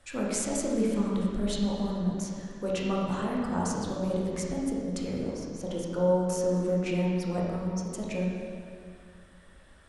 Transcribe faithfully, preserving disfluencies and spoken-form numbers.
which were excessively fond of personal ornaments, which among the higher classes were made of expensive materials, such as gold, silver, gems, white bones, et cetera.